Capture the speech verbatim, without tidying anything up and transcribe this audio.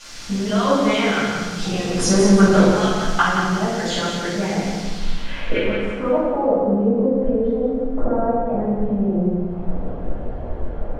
No, ma'am. Can't exist with the love I've never shall forget. It was so full of mutual patience, pride, and pain.